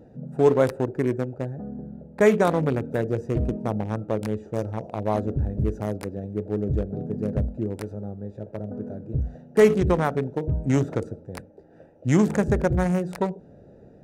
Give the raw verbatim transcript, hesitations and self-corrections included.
Four by four के rhythm का है। कई गानों में लगता है जैसे कितना महान परमेश्वर, हम आवाज उठाएंगे, साज बजाएंगे, बोलो जय मिलके जय, रब की होगे सना हमेशा, परम पिता की। कई चीजों में आप इनको यूज कर सकते हैं। यूज कैसे करना है इसको,